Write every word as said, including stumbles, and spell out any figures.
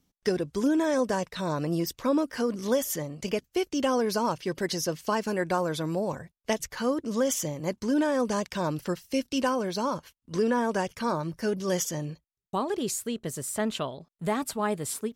Go to Blue Nile dot com and use promo code LISTEN to get fifty dollars off your purchase of five hundred dollars or more. That's code LISTEN at Blue Nile dot com for fifty dollars off. Blue Nile dot com, code LISTEN. Quality sleep is essential. That's why the Sleep